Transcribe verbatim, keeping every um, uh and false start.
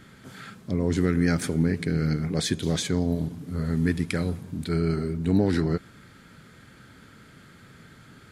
Alors je vais lui informer que la situation euh, médicale de, de mon joueur